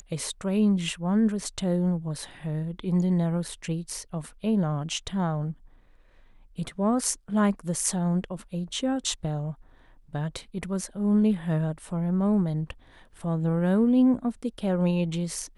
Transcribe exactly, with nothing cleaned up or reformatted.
A strange, wondrous tone was heard in the narrow streets of a large town. It was like the sound of a church bell, but it was only heard for a moment, for the rolling of the carriages